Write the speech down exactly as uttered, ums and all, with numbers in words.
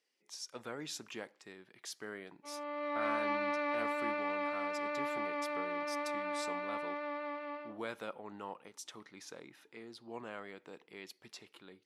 It's a very subjective experience, and everyone has a different experience to some level. Whether or not it's totally safe is one area that is particularly